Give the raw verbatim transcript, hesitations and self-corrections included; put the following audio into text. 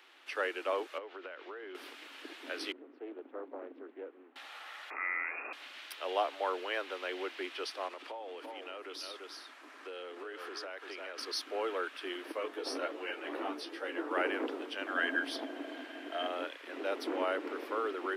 traded o over that roof. As you can see, the turbines are getting a lot more wind than they would be just on a pole. If you notice, notice the roof is acting as a spoiler to focus that wind and concentrate it right into the generators. Uh, and that's why I prefer the roof.